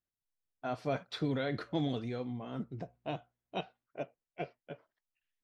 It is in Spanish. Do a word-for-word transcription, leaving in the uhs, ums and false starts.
A facturar como Dios manda.